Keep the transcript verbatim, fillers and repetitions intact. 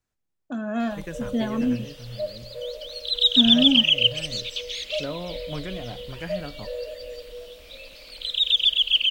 อ่าไม่เกินสามปีนี่แหละแสดงว่ามีอันนี้ตอนแถวนี้อืใช่มใช่ใช่แล้วมันก็เนี่ยแหละมันก็ให้เราตอบ